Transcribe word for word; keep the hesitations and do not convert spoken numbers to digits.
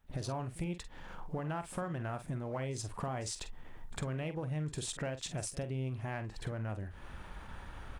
His own feet were not firm enough in the ways of Christ to enable him to stretch a steadying hand to another.